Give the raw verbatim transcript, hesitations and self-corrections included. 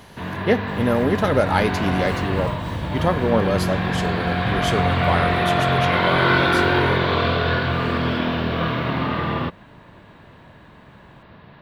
Yeah, you know, when you're talking about I T, the I T world, you're talking more or less like your server, your server environments, your switching environments.